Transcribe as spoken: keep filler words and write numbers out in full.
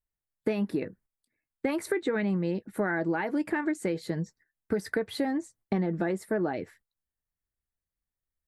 Thank you. Thanks for joining me for our lively conversations, prescriptions, and advice for life.